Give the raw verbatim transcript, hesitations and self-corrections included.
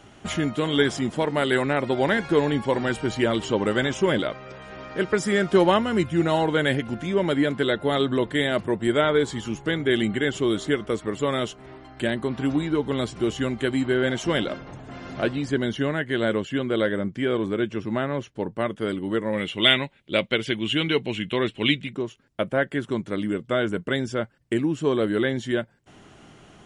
Washington les informa Leonardo Bonet con un informe especial sobre Venezuela. El presidente Obama emitió una orden ejecutiva mediante la cual bloquea propiedades y suspende el ingreso de ciertas personas que han contribuido con la situación que vive Venezuela. Allí se menciona que la erosión de la garantía de los derechos humanos por parte del gobierno venezolano, la persecución de opositores políticos, ataques contra libertades de prensa, el uso de la violencia